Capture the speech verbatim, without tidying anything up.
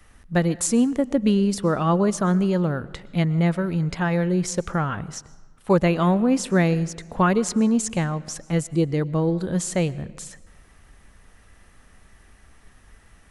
But it seemed that the bees were always on the alert and never entirely surprised, for they always raised quite as many scalps as did their bold assailants.